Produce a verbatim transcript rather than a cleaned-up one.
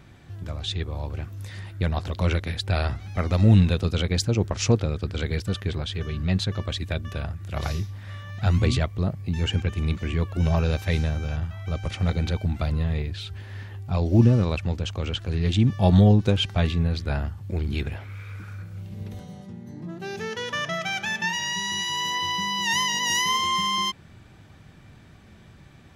de la seva obra. Hi ha una altra cosa que està per damunt de totes aquestes, o per sota de totes aquestes, que és la seva immensa capacitat de treball, envejable, i jo sempre tinc l'impressió que una hora de feina de la persona que ens acompanya és alguna de les moltes coses que llegim o moltes pàgines d'un llibre.